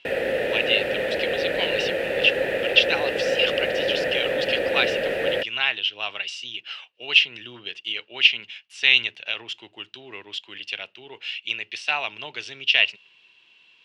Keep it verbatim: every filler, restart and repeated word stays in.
Владеет русским языком на секундочку. Прочитала всех практически русских классиков в оригинале, жила в России. Очень любит и очень ценит э, русскую культуру, русскую литературу. И написала много замечательных.